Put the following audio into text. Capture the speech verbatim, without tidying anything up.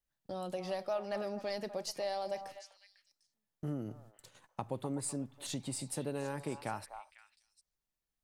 No, takže jako nevím úplně ty počty, ale tak... Hmm. A potom myslím tři tisíce jde na nějaký cast.